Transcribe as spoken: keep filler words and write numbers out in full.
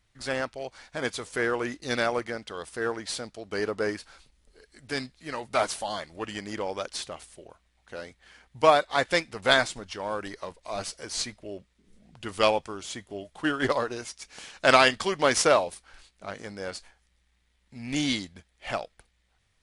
example, and it's a fairly inelegant or a fairly simple database, then, you know, that's fine. What do you need all that stuff for? Okay. But I think the vast majority of us as S Q L developers, S Q L query artists, and I include myself uh, in this, need help.